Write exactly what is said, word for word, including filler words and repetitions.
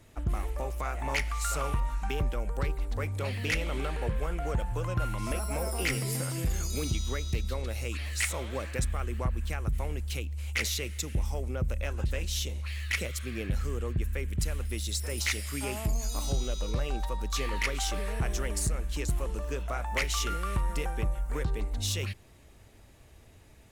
About four, five more, so bend don't break, break don't bend. I'm number one with a bullet, I'ma make more ends. Huh? When you're great, they gonna hate. So what? That's probably why we Californicate and shake to a whole nother elevation. Catch me in the hood or your favorite television station, creating a whole nother lane for the generation. I drink sun kiss for the good vibration, dipping, ripping, shaking.